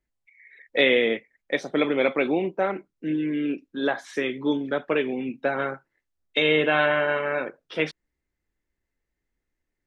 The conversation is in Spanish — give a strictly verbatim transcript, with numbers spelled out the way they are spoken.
Eh, esa fue la primera pregunta. Mm, la segunda pregunta era, ¿qué